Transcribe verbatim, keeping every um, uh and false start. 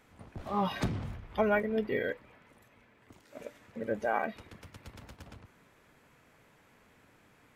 Oh, I'm not gonna do it. I'm gonna die.